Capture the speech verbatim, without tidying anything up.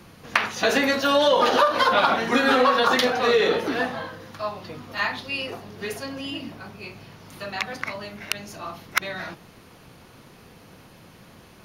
잘생겼죠? 우리 멤버 잘생겼지? Actually, recently, okay, the members call him Prince of Bear.